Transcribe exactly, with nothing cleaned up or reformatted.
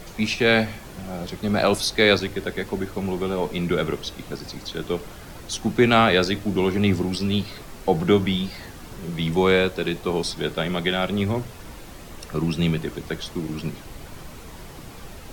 spíše, řekněme, elfské jazyky, tak jako bychom mluvili o indoevropských jazycích. Je to skupina jazyků doložených v různých obdobích vývoje, tedy toho světa imaginárního, různými typy textů, různých